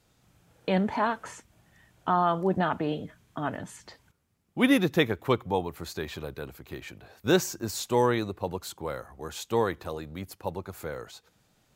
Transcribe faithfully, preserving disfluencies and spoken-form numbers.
impacts uh, would not be honest. We need to take a quick moment for station identification. This is Story in the Public Square, where storytelling meets public affairs.